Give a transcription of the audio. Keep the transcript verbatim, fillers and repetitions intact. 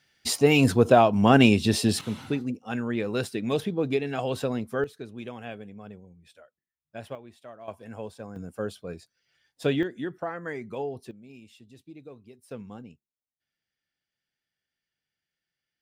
things without money is just is completely unrealistic. Most people get into wholesaling first because we don't have any money when we start. That's why we start off in wholesaling in the first place. So your your primary goal to me should just be to go get some money.